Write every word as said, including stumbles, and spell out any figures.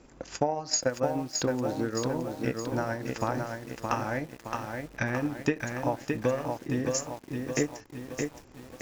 four seven two zero eight nine five I, and date of birth is eight